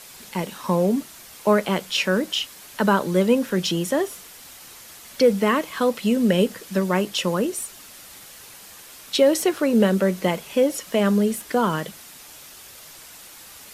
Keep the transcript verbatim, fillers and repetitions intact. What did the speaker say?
at home, or at church about living for Jesus? Did that help you make the right choice? Joseph remembered that his family's God